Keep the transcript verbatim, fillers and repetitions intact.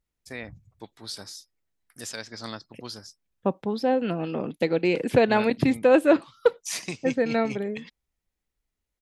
Sí, pupusas. Ya sabes qué son las pupusas. Papusas, no, no, tengo ni- suena No, muy mm, chistoso sí. ese nombre.